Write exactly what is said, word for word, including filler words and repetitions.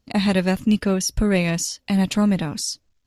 ahead of Ethnikos Piraeus and Atromitos.